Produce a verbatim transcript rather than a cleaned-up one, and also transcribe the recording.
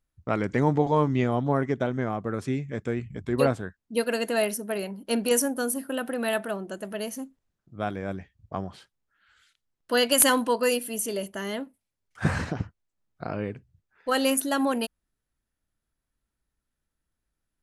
Dale, tengo un poco de miedo, vamos a ver qué tal me va, pero sí, estoy, estoy Yo, para hacer. yo creo que te va a ir súper bien. Empiezo entonces con la primera pregunta, ¿te parece? Dale, dale, vamos. Puede que sea un poco difícil esta, ¿eh? A ver. ¿Cuál es la moneda?